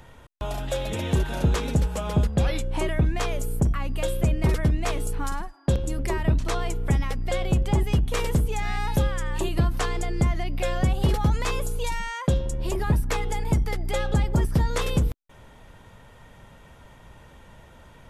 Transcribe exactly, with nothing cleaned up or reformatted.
Hit or miss, I guess they never miss, huh? You got a boyfriend, I bet he does he kiss ya? He gon' find another girl and he won't miss ya. He gon' skirt then hit the dab like Wiz Khalifa.